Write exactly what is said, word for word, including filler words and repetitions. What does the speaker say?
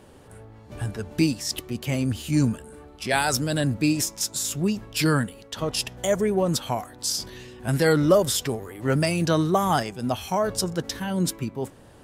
and the Beast became human. Jasmine and Beast's sweet journey touched everyone's hearts, and their love story remained alive in the hearts of the townspeople